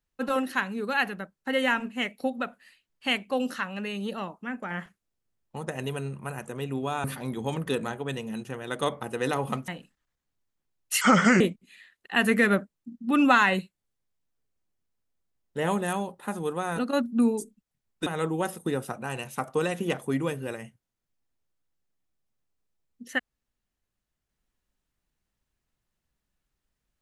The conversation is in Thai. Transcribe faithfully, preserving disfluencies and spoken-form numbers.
พอโดนขังอยู่ก็อาจจะแบบพยายามแหกคุกแบบแหกกรงขังอะไรอย่างนี้ออกมากกว่านะโอ้แต่อันนี้มันมันอาจจะไม่รู้ว่าขังอยู่เพราะมันเกิดมาก็เป็นอย่างนั้นใช่ไหมแล้วก็อาจจะไปเล่าความใช่ใช่อาจจะเกิดแบบวุ่นวายแล้วแล้วถ้าสมมติว่าแล้วก็ดูตื่นมาเรารู้ว่าคุยกับสัตว์ได้เนี่ยสัตว์ตัวแรกที่อยากคุยด้วยคืออะไร